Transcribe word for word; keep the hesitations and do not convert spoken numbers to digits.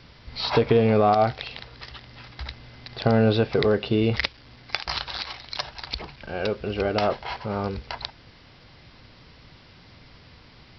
stick it in your lock, turn as if it were a key, and it opens right up. Um,